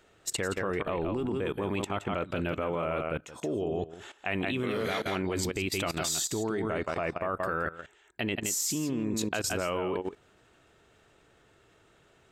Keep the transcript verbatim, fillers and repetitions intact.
territory a little bit when we talk about the novella The Toll, and even though that one was based on a story by Clive Barker, and it seemed as though